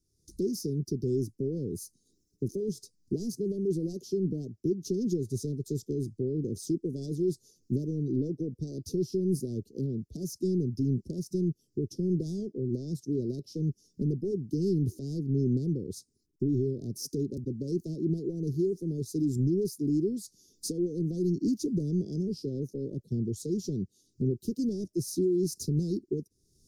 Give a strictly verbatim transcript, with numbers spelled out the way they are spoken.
facing today's boys. But first, last November's election brought big changes to San Francisco's Board of Supervisors. Veteran local politicians like Aaron Peskin and Dean Preston were turned out or lost re-election, and the board gained five new members. We here at State of the Bay thought you might want to hear from our city's newest leaders, so we're inviting each of them on our show for a conversation. And we're kicking off the series tonight with